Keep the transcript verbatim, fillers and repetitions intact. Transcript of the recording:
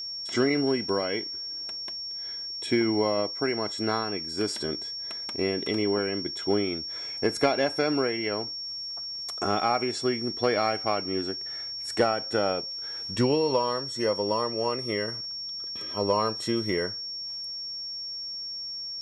extremely bright to uh, pretty much non-existent and anywhere in between. It's got F M radio. Uh, obviously you can play iPod music. It's got uh, dual alarms. You have alarm one here, alarm two here.